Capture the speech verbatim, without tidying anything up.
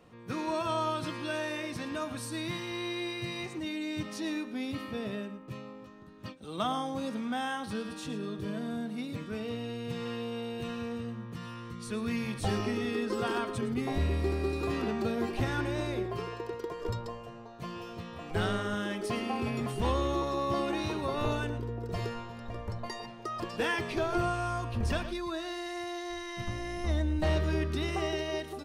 The wars are blazing overseas needed to be fed, along with the mouths of the children he bred. So he took his life to Muhlenberg County, nineteen forty-one. That cold Kentucky wind never did